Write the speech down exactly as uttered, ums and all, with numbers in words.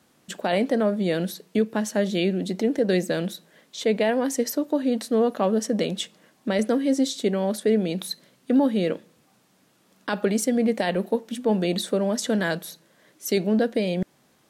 de quarenta e nove anos, e o passageiro, de trinta e dois anos, chegaram a ser socorridos no local do acidente, mas não resistiram aos ferimentos e morreram. A Polícia Militar e o Corpo de Bombeiros foram acionados. Segundo a P M,